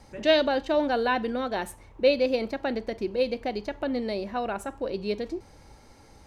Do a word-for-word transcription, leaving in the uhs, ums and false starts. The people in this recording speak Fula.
joyobal cowgal laabi nogas ɓeyde hen capanɗe tati ɓeyde kadi capanɗe nayyi hawra sappo e jeetati